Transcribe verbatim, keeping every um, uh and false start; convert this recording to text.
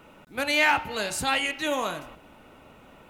Minneapolis, how you doing?